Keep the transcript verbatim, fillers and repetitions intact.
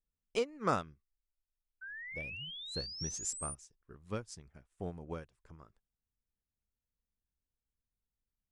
In, Mum. Then, said Missus Sparsit, reversing her former word of command,